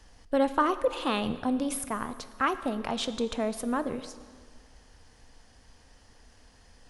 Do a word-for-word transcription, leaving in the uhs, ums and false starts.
But if I could hang Undy Scott, I think I should deter some others.